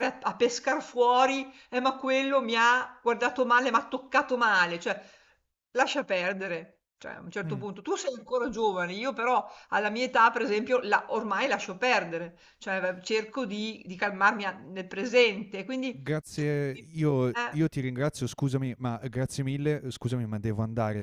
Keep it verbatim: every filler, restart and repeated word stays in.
a, a pescar fuori, eh, ma quello mi ha guardato male, mi ha toccato male, cioè lascia perdere, cioè a un certo Mm. punto tu sei ancora giovane, io però alla mia età, per esempio, la- ormai lascio perdere, cioè cerco di, di calmarmi a- nel presente, quindi Grazie, io, eh, io ti ringrazio, scusami, ma grazie mille, scusami, ma devo andare.